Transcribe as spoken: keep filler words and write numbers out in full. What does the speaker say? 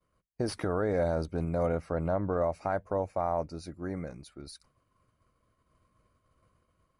His career has been noted for a number of high-profile disagreements with